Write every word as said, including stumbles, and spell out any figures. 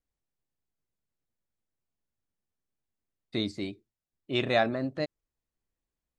Sí, sí. Y realmente